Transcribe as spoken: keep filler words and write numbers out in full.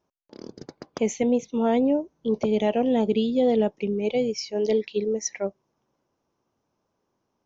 Ese mismo año, integraron la grilla de la primera edición del Quilmes Rock.